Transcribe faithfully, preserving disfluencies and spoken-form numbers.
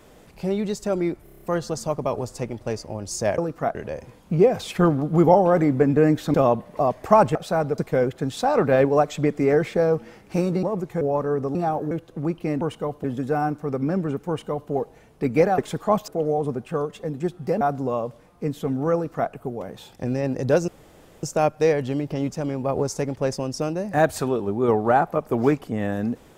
Can you just tell me, first, let's talk about what's taking place on Saturday. Yes, sure. We've already been doing some uh, uh, projects outside the coast, and Saturday we'll actually be at the air show, handing of the coast water. The Out Weekend First Gulfport is designed for the members of First Gulfport to get out across the four walls of the church and to just demonstrate love in some really practical ways. And then it doesn't stop there. Jimmy, can you tell me about what's taking place on Sunday? Absolutely. We'll wrap up the weekend